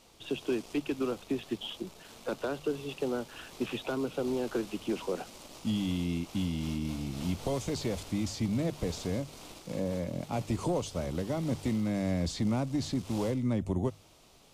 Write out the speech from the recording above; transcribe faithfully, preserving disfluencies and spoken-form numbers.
στο επίκεντρο αυτής της κατάστασης και να υφιστάμεθα μια κριτική ως χώρα. Η, η, η υπόθεση αυτή συνέπεσε ε, ατυχώς θα έλεγα με την ε, συνάντηση του Έλληνα Υπουργού